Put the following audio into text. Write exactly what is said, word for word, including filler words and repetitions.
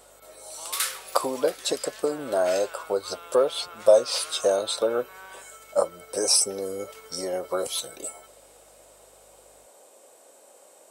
Kula Chikapu Naik was the first Vice-Chancellor of this new university.